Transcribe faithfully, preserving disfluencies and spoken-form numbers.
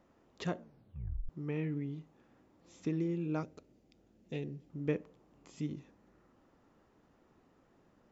Chutney Mary Similac and Betsy